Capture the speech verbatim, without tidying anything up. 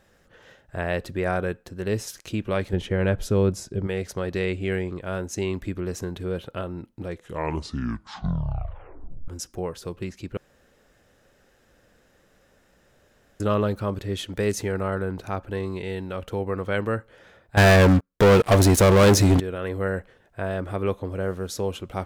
uh, to be added to the list. Keep liking and sharing episodes. It makes my day hearing and seeing people listening to it, and like honestly and support. So please keep it. There's an online competition based here in Ireland happening in October, November. Um, but obviously it's online, so you can do it anywhere. Um, have a look on whatever social platform